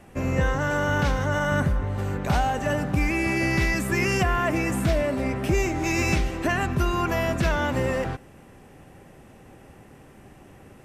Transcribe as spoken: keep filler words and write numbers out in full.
काजल की सियाही से लिखी है तूने जाने।